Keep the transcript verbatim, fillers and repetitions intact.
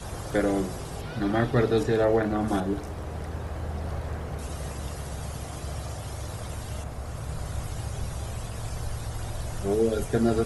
pero no me acuerdo si era bueno o malo. Oh, es que no